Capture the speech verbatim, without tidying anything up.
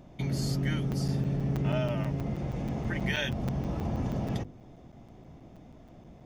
Scoots. Uh, pretty good.